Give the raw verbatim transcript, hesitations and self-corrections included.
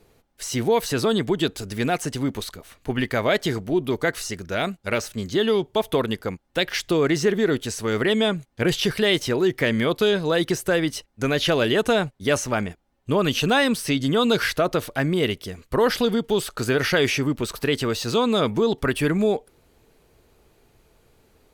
Всего в сезоне будет двенадцать выпусков. Публиковать их буду, как всегда, раз в неделю по вторникам. Так что резервируйте свое время, расчехляйте лайкометы, лайки ставить. До начала лета я с вами. Ну а начинаем с Соединенных Штатов Америки. Прошлый выпуск, завершающий выпуск третьего сезона, был про тюрьму